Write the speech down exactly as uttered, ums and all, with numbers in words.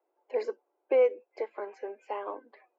There's a big difference in sound.